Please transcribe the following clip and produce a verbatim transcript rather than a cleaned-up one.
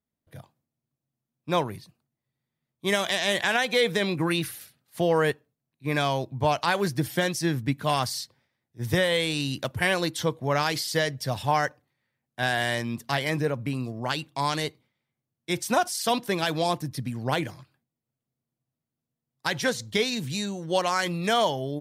go. No reason. You know, and, and I gave them grief for it, you know, but I was defensive because they apparently took what I said to heart, and I ended up being right on it. It's not something I wanted to be right on. I just gave you what I know